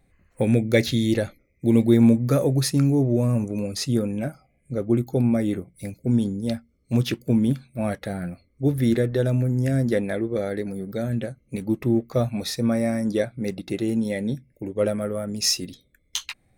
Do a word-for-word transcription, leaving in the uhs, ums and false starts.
Omugga Kiyira guno gwe mugga ogusinga obuwanvu mu nsi yonna nga guliko mayiro enkumi nnya mu kikumi mu ataano. Guviira ddala mu nnyanja Nalubaale mu Uganda ne gutuuka mu ssemayanja Mediterranean ku lubalama lwa Misiri.